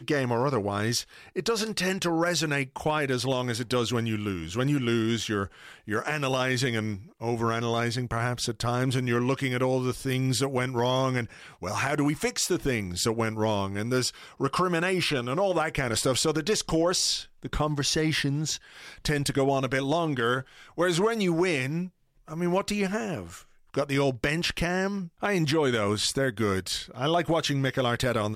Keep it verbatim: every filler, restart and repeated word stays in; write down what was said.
game or otherwise, it doesn't tend to resonate quite as long as it does when you lose. When you lose, you're you're analysing and over-analysing perhaps at times, and you're looking at all the things that went wrong and, well, how do we fix the things that went wrong? And there's recrimination and all that kind of stuff. So the discourse, the conversations tend to go on a bit longer, whereas when you win, I mean, what do you have? Got the old bench cam. I enjoy those. They're good. I like watching Mikel Arteta on